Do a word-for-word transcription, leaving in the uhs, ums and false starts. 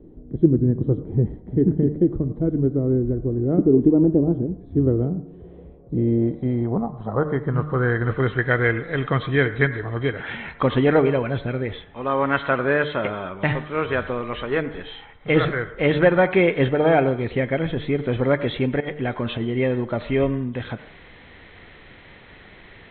que siempre tiene cosas que, que, que, que contar, siempre está de, de actualidad. Sí, pero últimamente más, ¿eh? Sí, ¿verdad? Y, y bueno, pues a ver qué, qué nos puede qué nos puede explicar el, el conseller Vicente, cuando quiera. Conseller Rovira, buenas tardes. Hola, buenas tardes a vosotros y a todos los oyentes. Es, es verdad que es verdad lo que decía Carles, es cierto, es verdad que siempre la Consellería de Educación deja